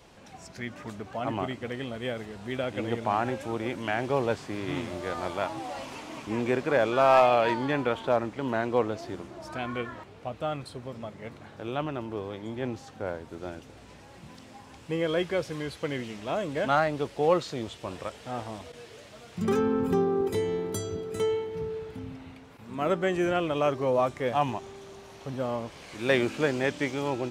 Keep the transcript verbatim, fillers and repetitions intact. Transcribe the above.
Street food panipuri கடைகள் நிறையா இருக்குது. பீடா கடைகள், பானிபூரி, மேங்கோ லஸ்ஸி இங்கே நல்லா. இங்கே இருக்கிற எல்லா இந்தியன் ரெஸ்டாரண்ட்லையும் மேங்கோ லஸ்ஸி இருக்கும். ஸ்டாண்டர்ட் பத்தான் சூப்பர் மார்க்கெட் எல்லாமே நம்ம இந்தியன்ஸ்க்கு இதுதான் இது. நீங்கள் லைக்கா சிம் யூஸ் பண்ணியிருக்கீங்களா? இங்கே நான் இங்கே கோல்ஸ் யூஸ் பண்ணுறேன். ஆஹா, மழை பெஞ்சதுனால நல்லாயிருக்கும் வாக்கு. ஆமாம், கொஞ்சம் இல்லை யூஸ்வலாக நேற்றுக்கும் கொஞ்சம்